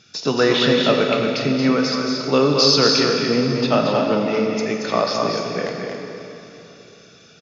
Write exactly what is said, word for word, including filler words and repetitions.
Installation of a continuous closed-circuit wind tunnel remains a costly affair.